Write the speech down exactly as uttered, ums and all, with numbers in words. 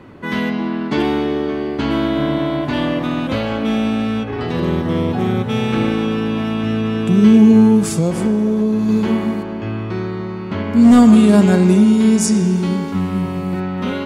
Por favor, não me analise.